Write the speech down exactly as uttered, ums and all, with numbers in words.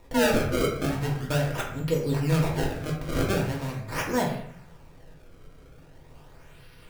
But I think it was not.